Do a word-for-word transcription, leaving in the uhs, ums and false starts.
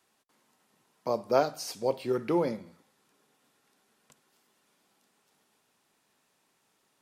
But that's what you're doing.